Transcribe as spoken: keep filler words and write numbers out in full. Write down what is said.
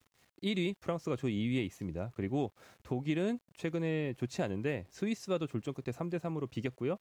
일 위, 프랑스가 조 이 위에 있습니다. 그리고 독일은 최근에 좋지 않은데 스위스와도 졸전 끝에 삼 대 삼으로 비겼고요.